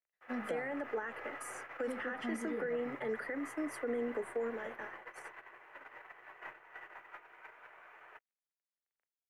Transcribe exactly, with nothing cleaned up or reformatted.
There in the blackness, with patches of green and crimson swimming before my eyes.